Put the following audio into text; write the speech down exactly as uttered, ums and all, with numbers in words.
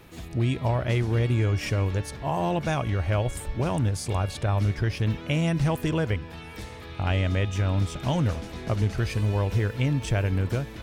We are a radio show that's all about your health, wellness, lifestyle, nutrition, and healthy living. I am Ed Jones, owner of Nutrition World here in Chattanooga.